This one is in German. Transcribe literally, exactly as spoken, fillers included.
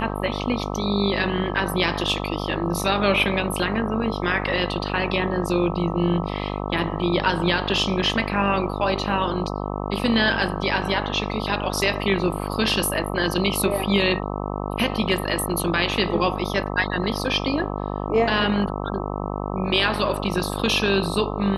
Tatsächlich die ähm, asiatische Küche. Das war aber auch schon ganz lange so. Ich mag äh, total gerne so diesen, ja, die asiatischen Geschmäcker und Kräuter und ich finde, also die asiatische Küche hat auch sehr viel so frisches Essen, also nicht so Ja, viel fettiges Essen zum Beispiel, worauf ich jetzt leider nicht so stehe. ja, Ähm, mehr so auf dieses frische Suppen